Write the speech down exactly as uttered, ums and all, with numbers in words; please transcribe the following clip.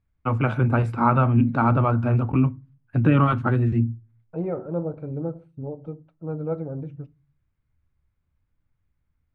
لو في الاخر انت عايز تقعدها من تقعدها بعد التعليم ده كله. انت ايه رايك في حاجه زي دي؟ ايوه، انا بكلمك في نقطه. انا دلوقتي ما عنديش